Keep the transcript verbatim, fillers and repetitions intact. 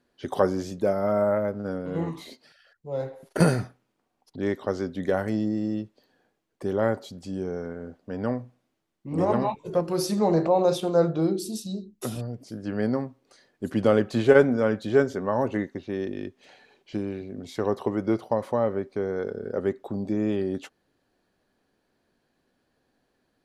J'ai croisé Zidane, euh, Mhm. Ouais. j'ai croisé Dugarry. T'es là, tu te dis, euh, mais non, mais Non, non, non. c'est pas possible, on n'est pas en National deux. Si, si. Tu te dis, mais non. Et puis dans les petits jeunes, dans les petits jeunes, c'est marrant, j'ai, j'ai, j'ai- je me suis retrouvé deux, trois fois avec, euh, avec Koundé et